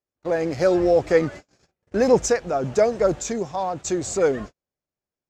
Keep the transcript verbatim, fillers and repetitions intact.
hill walking. Little tip though, don't go too hard too soon.